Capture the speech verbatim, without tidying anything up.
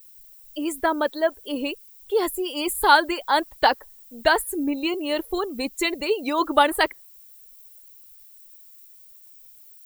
ਇਸ ਦਾ ਮਤਲਬ ਇਹ ਕੀ ਅਸੀਂ ਇਸ ਸਾਲ ਦੇ ਅੰਤ ਤੱਕ ਦਸ ਮਿਲੀਅਨ ਈਅਰਫੋਨ ਵੇਚਣ ਦੇ ਯੋਗ ਬਣ ਸਕ